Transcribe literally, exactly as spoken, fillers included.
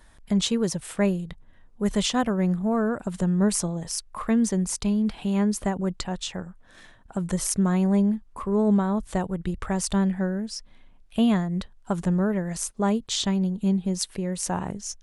and she was afraid, with a shuddering horror of the merciless, crimson-stained hands that would touch her, of the smiling, cruel mouth that would be pressed on hers, and of the murderous light shining in his fierce eyes.